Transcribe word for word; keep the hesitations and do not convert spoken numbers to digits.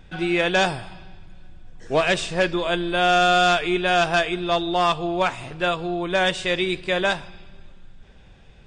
هادي له وأشهد أن لا إله إلا الله وحده لا شريك له